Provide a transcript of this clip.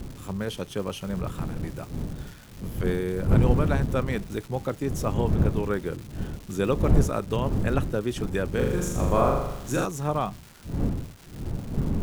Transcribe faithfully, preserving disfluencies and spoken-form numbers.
חמש עד שבע שנים לאחר הלידה. ואני אומר להם תמיד, זה כמו כרטיס צהוב בכדורגל. זה לא כרטיס אדום, אין לך תווית של דיאבטס, אבל זה אזהרה.